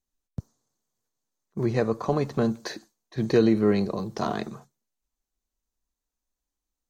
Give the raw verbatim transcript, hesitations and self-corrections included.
We have a commitment to delivering on time.